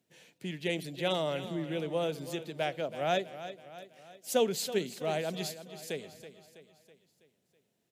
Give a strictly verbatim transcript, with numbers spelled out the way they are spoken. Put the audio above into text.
Peter, James, and John, who he really was, and zipped it back up, right? So to speak, right? I'm just, I'm just saying.